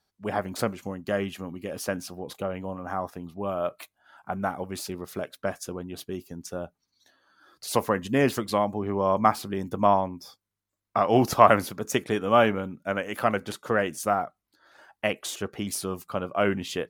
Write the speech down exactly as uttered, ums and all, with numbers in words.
we're having so much more engagement. We get a sense of what's going on and how things work. And that obviously reflects better when you're speaking to, to software engineers, for example, who are massively in demand at all times, but particularly at the moment. And it, it kind of just creates that extra piece of kind of ownership